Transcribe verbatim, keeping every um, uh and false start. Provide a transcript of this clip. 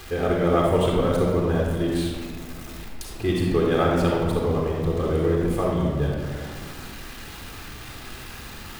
e arriverà forse presto con Netflix, che ci toglierà, diciamo, questo abbonamento tra virgolette famiglia.